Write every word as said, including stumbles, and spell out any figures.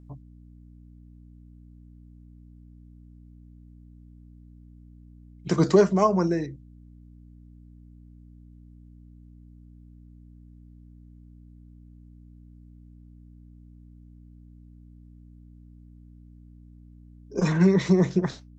انت كنت واقف معاهم ولا ايه؟